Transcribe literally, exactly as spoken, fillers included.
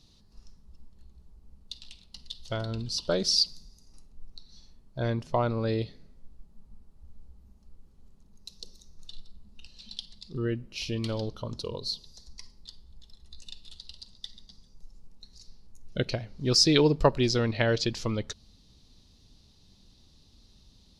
phone space, and finally original contours. Okay, you'll see all the properties are inherited from the